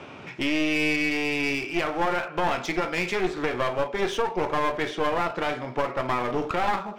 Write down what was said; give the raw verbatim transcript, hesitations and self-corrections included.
E, e agora, bom, antigamente eles levavam a pessoa, colocavam a pessoa lá atrás no porta-mala do carro,